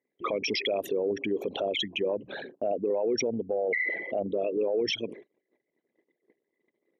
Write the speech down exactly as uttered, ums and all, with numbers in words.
coaching staff, they always do a fantastic job. Uh, they're always on the ball, and uh, they always have